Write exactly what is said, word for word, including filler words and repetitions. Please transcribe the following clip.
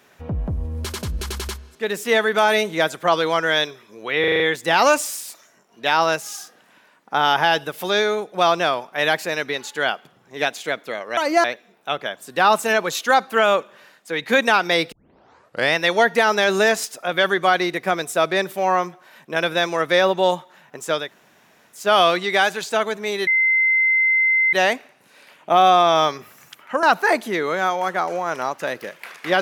It's good to see everybody. You guys are probably wondering, where's Dallas? Dallas uh, had the flu. Well, no, it actually ended up being strep. He got strep throat, right? Oh, yeah. Right? Okay, so Dallas ended up with strep throat, so he could not make it. And they worked down their list of everybody to come and sub in for him. None of them were available, and so they... So you guys are stuck with me today. Um, hurrah, thank you. I got one. I'll take it. You guys